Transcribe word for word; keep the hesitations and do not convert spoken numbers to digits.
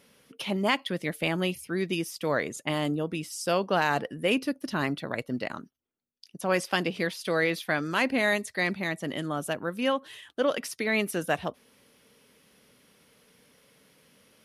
connect with your family through these stories, and you'll be so glad they took the time to write them down. It's always fun to hear stories from my parents, grandparents, and in-laws that reveal little experiences that help